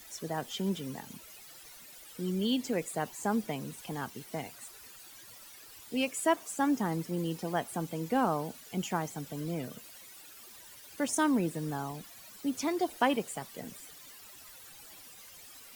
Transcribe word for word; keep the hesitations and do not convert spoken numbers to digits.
facts without changing them. We need to accept some things cannot be fixed. We accept sometimes we need to let something go and try something new. For some reason, though, we tend to fight acceptance.